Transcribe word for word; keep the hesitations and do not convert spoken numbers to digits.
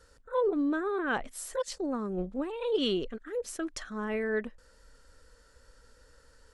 Oh, Ma, it's such a long way, and I'm so tired.